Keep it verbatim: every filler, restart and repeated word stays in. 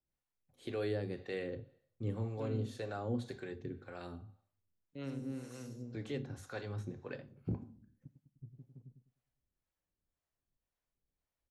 拾い上げて、日本語にして直してくれてるから、うんうんうんうん、すげえ助かりますね、これ。